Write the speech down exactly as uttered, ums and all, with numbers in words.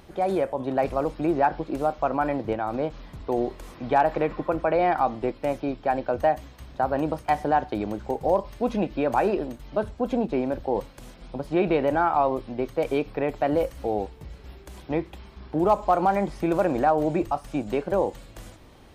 क्या ही है PUBG light वालों, प्लीज़ यार कुछ इस बार परमानेंट देना हमें। तो ग्यारह क्रेडिट कूपन पड़े हैं, अब देखते हैं कि क्या निकलता है। ज़्यादा नहीं, बस एस एल आर चाहिए मुझको, और कुछ नहीं चाहिए भाई, बस कुछ नहीं चाहिए मेरे को, बस यही दे देना। अब देखते हैं एक क्रेडिट पहले, ओ नहीं पूरा परमानेंट सिल्वर मिला, वो भी अस्सी, देख रहे हो